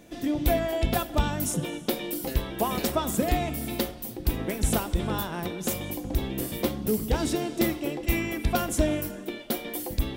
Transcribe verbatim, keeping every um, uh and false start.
Entre o bem e a paz, pode fazer, pensar demais do que a gente tem que fazer.